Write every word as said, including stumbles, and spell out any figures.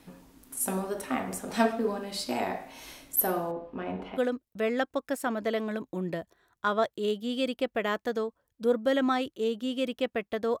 some of the time. Sometimes we want to share. So my intention. വെള്ളപ്പൊക്ക സമതലങ്ങളും ഉണ്ട്. അവ ഏകീകരിക്കപ്പെടാത്തതോ ദുർബലമായി ഏകീകരിക്കപ്പെട്ടതോ